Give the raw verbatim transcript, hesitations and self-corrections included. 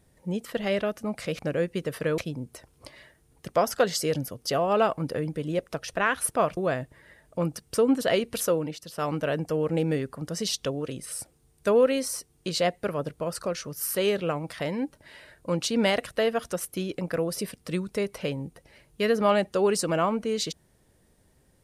nicht verheiratet und kriegt noch bei der Frau Kind. Der Pascal ist sehr ein sozialer und auch ein beliebter Gesprächspartner. Und besonders eine Person ist der Sandra ein Dorn mögt, und das ist Doris. Doris ist jemand, den der Pascal schon sehr lange kennt. Und sie merkt einfach, dass die eine grosse Vertrautheit haben. Jedes Mal, wenn Doris umeinander ist, ist